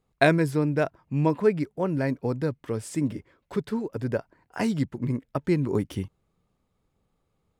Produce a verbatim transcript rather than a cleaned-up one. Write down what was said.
ꯑꯦꯃꯖꯣꯟꯗ ꯃꯈꯣꯏꯒꯤ online order ꯄ꯭ꯔꯣꯁꯦꯁꯤꯡꯒꯤ ꯈꯨꯊꯨ ꯑꯗꯨꯗ ꯑꯩꯒꯤ ꯄꯨꯛꯅꯤꯡ ꯑꯄꯦꯟꯕ ꯑꯣꯏꯈꯤ꯫